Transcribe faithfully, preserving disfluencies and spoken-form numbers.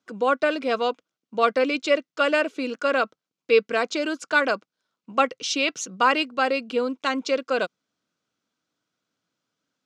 Bottle घेवप, बॉटलीचेर colour fill करप, पेपराचेरूच काडप, बट शेप्स बारीक बारीक घेवन तांचेर करप.